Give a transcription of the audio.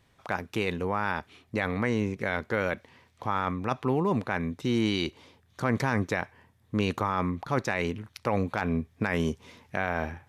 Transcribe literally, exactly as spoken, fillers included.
กะเกณฑ์หรือว่ายังไม่เกิดความรับรู้ร่วมกันที่ค่อนข้างจะมีความเข้าใจตรงกันใน